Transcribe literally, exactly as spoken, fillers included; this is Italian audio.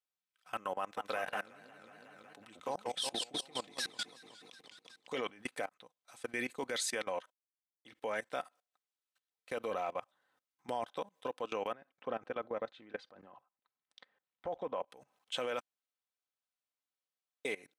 A novantatré anni pubblicò il suo ultimo disco, quello dedicato a Federico García Lorca, il poeta che adorava, morto troppo giovane durante la guerra civile spagnola. Poco dopo, Chavela e